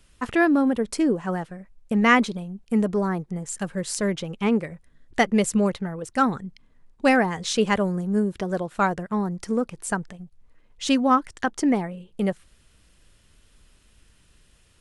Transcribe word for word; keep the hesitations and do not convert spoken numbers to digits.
After a moment or two, however, imagining, in the blindness of her surging anger, that Miss Mortimer was gone, whereas she had only moved a little farther on to look at something, she walked up to Mary in a